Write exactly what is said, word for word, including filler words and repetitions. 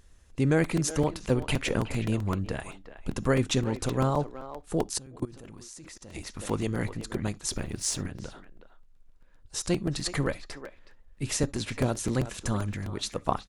The Americans thought they would capture El Caney in one day, but the brave General Toral fought so good that it was six days before the Americans could make the Spaniards surrender. The statement is correct, except as regards the length of time during which the fight